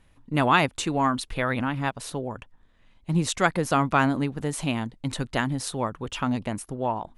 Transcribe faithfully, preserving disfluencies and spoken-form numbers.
No, I have two arms, Perry, and I have a sword." And he struck his arm violently with his hand and took down his sword, which hung against the wall.